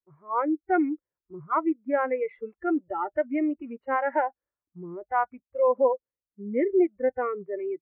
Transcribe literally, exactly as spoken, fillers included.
महान्तं महाविद्यालयशुल्कं दातव्यम् इति विचारः मातापित्रोः निर्निद्रतां जनयति।